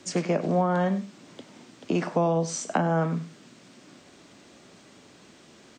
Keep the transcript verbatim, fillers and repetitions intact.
So we get one equals um,